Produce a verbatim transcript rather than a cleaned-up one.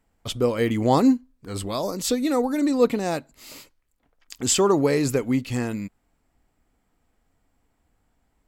House Bill eighty-one as well. And so, you know, we're going to be looking at the sort of ways that we can